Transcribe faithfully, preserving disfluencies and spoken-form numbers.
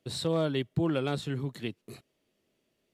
Så er l'épaule à l'un sur le hook rythme.